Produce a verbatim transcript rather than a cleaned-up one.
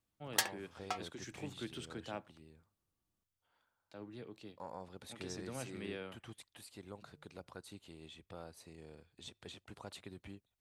Ouais, est-ce En que vrai, est-ce heu, que tu trouves que depuis, tout ce j'ai que ouais, tu j'ai as oublié. tu as oublié? OK. En en vrai, parce OK, c'est que dommage, mais c'est heu tout tout tout ce qui est langue, c'est que de la pratique et j'ai pas assez, heu, j'ai pas j'ai plus pratiqué depuis.